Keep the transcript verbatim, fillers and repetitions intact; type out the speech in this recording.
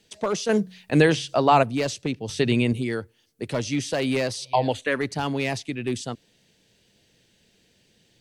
person, and there's a lot of yes people sitting in here because you say yes almost every time we ask you to do something.